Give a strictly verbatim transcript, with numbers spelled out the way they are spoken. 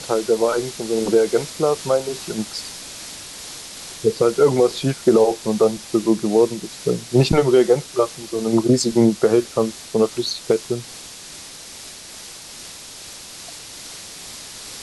halt, der war eigentlich in so einem Reagenzglas, meine ich, und da ist halt irgendwas schief gelaufen und dann ist er so geworden, dass er nicht nur im Reagenzglas, sondern im riesigen Behälter von der Flüssigkeit drin.